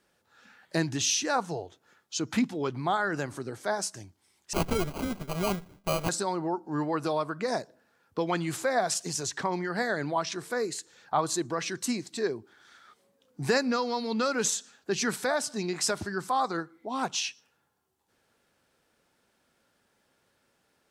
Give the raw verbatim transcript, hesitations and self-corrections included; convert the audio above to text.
and disheveled, so people admire them for their fasting. That's the only reward they'll ever get. But when you fast, he says, comb your hair and wash your face. I would say brush your teeth too. Then no one will notice that you're fasting except for your Father. Watch.